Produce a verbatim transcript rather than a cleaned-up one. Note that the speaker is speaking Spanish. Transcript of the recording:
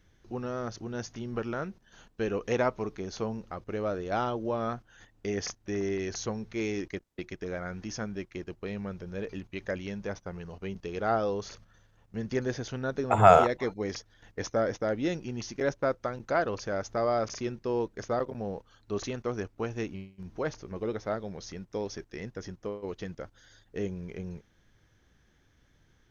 unas, unas Timberland, pero era porque son a prueba de agua, este, son que, que, te que te garantizan de que te pueden mantener el pie caliente hasta menos veinte grados. ¿Me entiendes? Es una Ajá. tecnología que pues está, está bien y ni siquiera está tan caro, o sea, estaba ciento, estaba como doscientos después de impuestos, me acuerdo que estaba como ciento setenta, ciento ochenta en, en,